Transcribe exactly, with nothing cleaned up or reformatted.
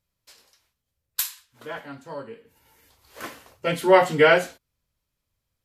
Back on target. Thanks for watching, guys.